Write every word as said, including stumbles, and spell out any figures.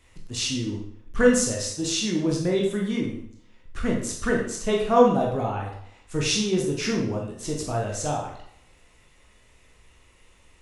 The shoe, Princess, the shoe was made for you. Prince, prince, take home thy bride, for she is the true one that sits by thy side.